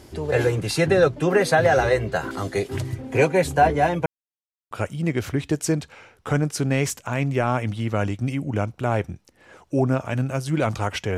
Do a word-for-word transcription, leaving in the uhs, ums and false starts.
El veintisiete de octubre sale a la venta, aunque creo que está ya en Ukraine geflüchtet sind, können zunächst ein Jahr im jeweiligen E U-Land bleiben, ohne einen Asylantrag stellen